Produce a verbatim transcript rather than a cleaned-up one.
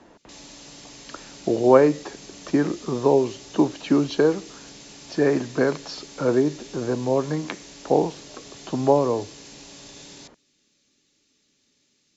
Wait till those two future jailbirds read the Morning Post tomorrow.